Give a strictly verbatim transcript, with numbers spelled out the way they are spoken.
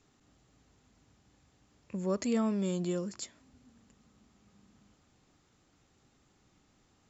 вот я умею делать